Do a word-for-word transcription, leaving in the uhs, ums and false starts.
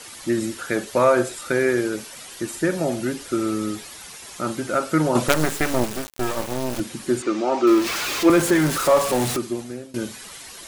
J'hésiterai pas et ce serait, et c'est mon but, euh, un but un peu lointain, mais c'est mon but euh, avant de quitter ce monde, euh, pour laisser une trace dans ce domaine